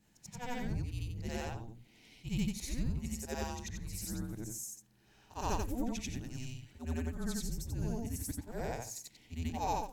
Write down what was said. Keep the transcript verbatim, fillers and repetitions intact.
No, he too is about to treat service. Unfortunately, when a person still is expressed in all